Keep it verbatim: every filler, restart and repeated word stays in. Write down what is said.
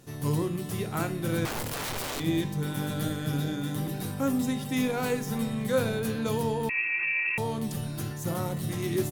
und die anderen haben sich die Reisen gelohnt. Sag, wie ist